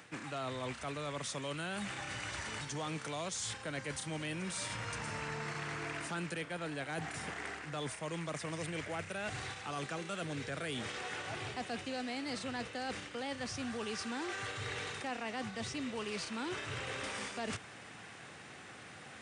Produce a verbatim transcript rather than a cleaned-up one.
de l'alcalde de Barcelona, Joan Clos, que en aquests moments fa entrega del llegat del Fòrum Barcelona dos mil quatre a l'alcalde de Monterrey. Efectivament, és un acte ple de simbolisme, carregat de simbolisme, perquè